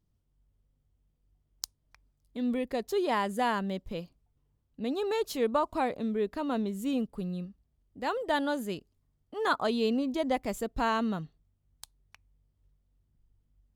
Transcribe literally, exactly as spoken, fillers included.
Mmirikatu yɛ adze a mepɛ. Menye m'ekyir bɛkɔr mbirika ma midzii nkonyim. Dɛm da no dze, na ɔyɛ enyigye da kɛse paa ma me.